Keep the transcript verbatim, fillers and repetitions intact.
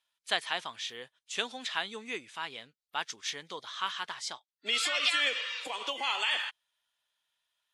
在采访时，全红婵用粤语发言，把主持人逗得哈哈大笑。你说一句广东话来。